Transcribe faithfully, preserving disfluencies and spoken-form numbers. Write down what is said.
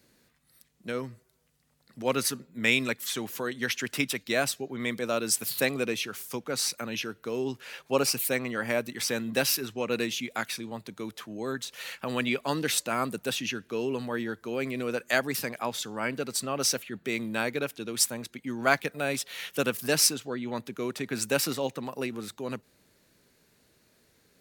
No. What does it mean? Like, so for your strategic, yes, what we mean by that is the thing that is your focus and is your goal. What is the thing in your head that you're saying, this is what it is you actually want to go towards? And when you understand that this is your goal and where you're going, you know that everything else around it, it's not as if you're being negative to those things, but you recognize that if this is where you want to go to, because this is ultimately what is going to